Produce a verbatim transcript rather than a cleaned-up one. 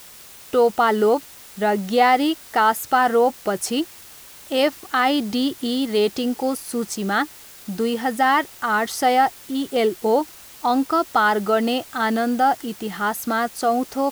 Topalov र ग्यारी कास्पारोभपछि FIDE रेटिङको सूचीमा दुई हजार आठ सय इएलओ अङ्क पार गर्ने आनन्द इतिहासमा चौथो